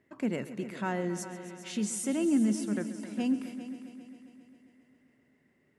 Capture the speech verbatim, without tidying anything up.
provocative because she's sitting in this sort of pink